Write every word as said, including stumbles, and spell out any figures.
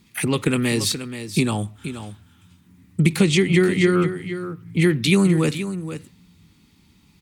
I look at them as, at them as you know, you know, because you're you're because you're, you're you're you're dealing you're with dealing with